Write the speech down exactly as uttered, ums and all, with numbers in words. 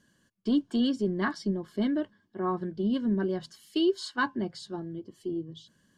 Dy tiisdeinachts yn novimber rôven dieven mar liefst fiif swartnekswannen út de fivers.